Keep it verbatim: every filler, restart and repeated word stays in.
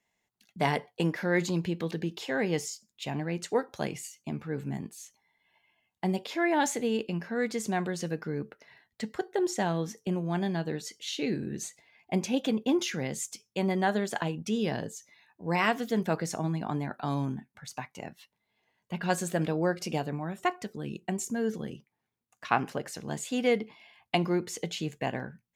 that encouraging people to be curious generates workplace improvements. And that curiosity encourages members of a group to put themselves in one another's shoes and take an interest in another's ideas rather than focus only on their own perspective. That causes them to work together more effectively and smoothly. Conflicts are less heated, and groups achieve better